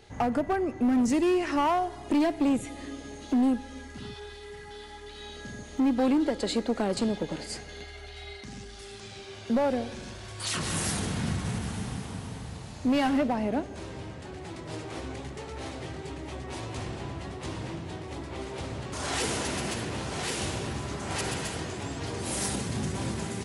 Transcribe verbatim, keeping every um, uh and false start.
अगं पण मंजिरी हा प्रिया प्लीज मी मी बोलीन त्याच्याशी तू काळजी नको करूस. बरं मी आहे बाहेर.